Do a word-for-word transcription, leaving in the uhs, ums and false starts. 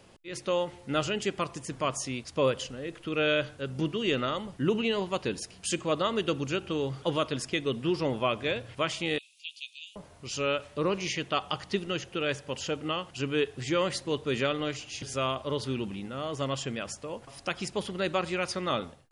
Jest to narzędzie partycypacji społecznej, które buduje nam Lublin Obywatelski. Przykładamy do budżetu obywatelskiego dużą wagę właśnie dlatego, że rodzi się ta aktywność, która jest potrzebna, żeby wziąć współodpowiedzialność za rozwój Lublina, za nasze miasto w taki sposób najbardziej racjonalny.